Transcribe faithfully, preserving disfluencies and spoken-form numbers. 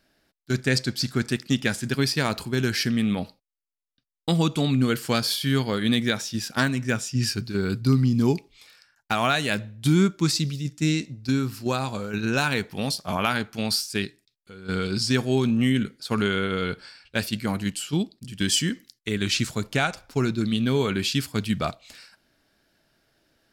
de tests psychotechniques, hein, c'est de réussir à trouver le cheminement. On retombe une nouvelle fois sur une exercice, un exercice de domino. Alors là, il y a deux possibilités de voir euh, la réponse. Alors la réponse, c'est euh, zéro, nul sur le, la figure du dessous, du dessus, et le chiffre quatre pour le domino, le chiffre du bas.